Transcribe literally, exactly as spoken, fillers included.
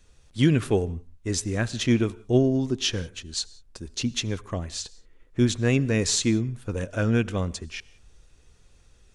Uniform is the attitude of all the churches to the teaching of Christ, whose name they assume for their own advantage.